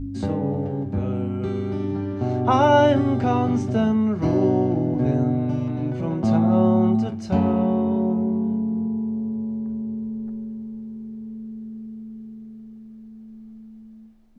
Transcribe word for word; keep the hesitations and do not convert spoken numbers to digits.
I'm constant roving from town to town.